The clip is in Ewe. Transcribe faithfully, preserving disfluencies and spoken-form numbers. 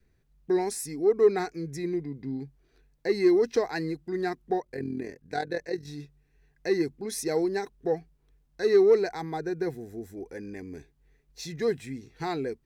kplɔ̃ si woɖo na ŋdi nuɖuɖu eye wotsɔ anyikplu nyakpɔ ene da ɖe edzi eye kplu siawo nyakpɔ eye wole amadede vovovo ene me. Tsi dzodzoe hã le